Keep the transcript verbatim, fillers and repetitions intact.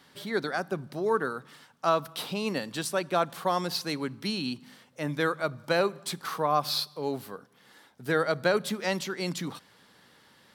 here. They're at the border of Canaan, just like God promised they would be, and they're about to cross over. They're about to enter into